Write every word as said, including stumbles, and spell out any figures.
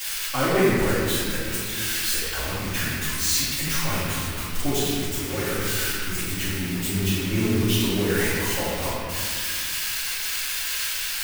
I waited for him today, said Connie, trying to seek the triumph of proposing with the lawyer, with the injury in the image of Neil, which the lawyer had called up.